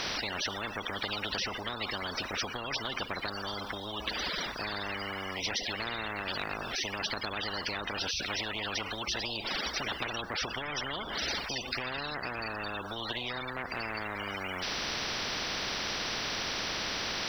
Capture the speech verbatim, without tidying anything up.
fer en el seu moment però que no tenien dotació econòmica en l'antic pressupost, no? I que per tant no han pogut eh, gestionar, eh, si no ha estat a base de que altres regidories els han pogut cedir una part del pressupost, no? I que eh, voldríem eh,